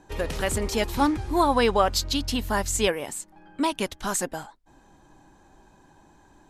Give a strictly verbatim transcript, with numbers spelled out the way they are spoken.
Wird präsentiert von Huawei Watch G T fünf Series. Make it possible.